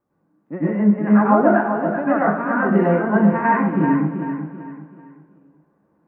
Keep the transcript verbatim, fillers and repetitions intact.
And, and, and I want to spend our time today unpacking